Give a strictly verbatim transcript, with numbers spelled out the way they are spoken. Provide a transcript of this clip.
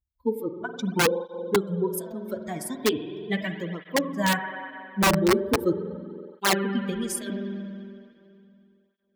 Khu vực Bắc Trung Bộ được Bộ Giao thông Vận tải xác định là cảng tổng hợp quốc gia đầu mối khu vực ngoài khu kinh tế Nghi Sơn.